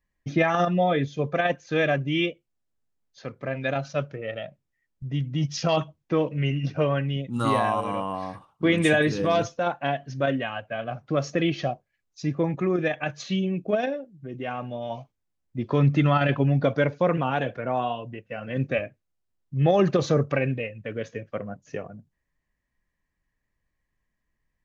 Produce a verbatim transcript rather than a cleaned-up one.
Chiamo, il suo prezzo era di, sorprenderà a sapere, di diciotto milioni di euro. No, non Quindi la ci credo. risposta è sbagliata. La tua striscia si conclude a cinque. Vediamo di continuare comunque a performare, però obiettivamente molto sorprendente questa informazione.